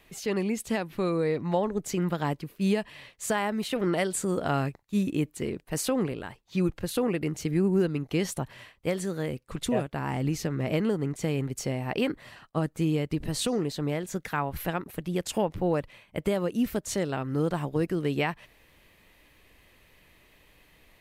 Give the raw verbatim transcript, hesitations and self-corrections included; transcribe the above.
journalist her på øh, Morgenrutinen på Radio fire, så er missionen altid at give et øh, personligt, eller hive et personligt interview ud af mine gæster. Det er altid øh, kultur, ja. der er ligesom anledning til at invitere jer ind, og det er det personlige, som jeg altid graver frem, fordi jeg tror på, at, at der, hvor I fortæller om noget, der har rykket ved jer,